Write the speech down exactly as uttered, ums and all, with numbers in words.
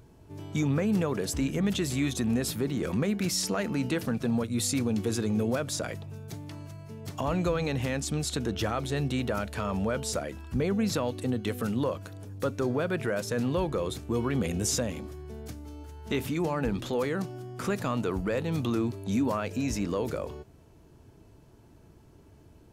You may notice the images used in this video may be slightly different than what you see when visiting the website. Ongoing enhancements to the jobs N D dot com website may result in a different look, but the web address and logos will remain the same. If you are an employer, click on the red and blue U I Easy logo.